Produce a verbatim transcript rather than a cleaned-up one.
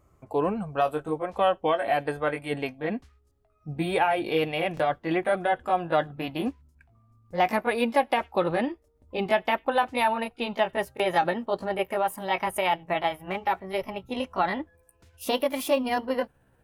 করুন। ব্রাউজারটি ওপেন করার পর অ্যাড্রেস বারে গিয়ে লিখবেন বিআইএনএ dot Teletalk dot com dot BD. লেখার পর ইন্টার ট্যাপ করবেন। ইন্টার ট্যাপ করলে আপনি এমন একটি ইন্টারফেস পেয়ে যাবেন। প্রথমে দেখতে পাচ্ছেন লেখা আছে অ্যাডভার্টাইজমেন্ট। আপনি যদি এখানে ক্লিক করেন সেই ক্ষেত্রে সেই নিয়োগ বিজ্ঞপ্তি